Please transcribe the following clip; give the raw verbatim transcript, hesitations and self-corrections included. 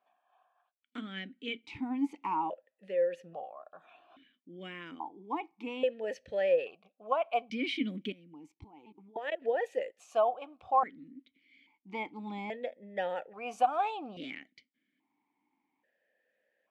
Um, it turns out there's more. Wow, what game was played? What additional game was played? Why was it so important that Lynn not resign yet?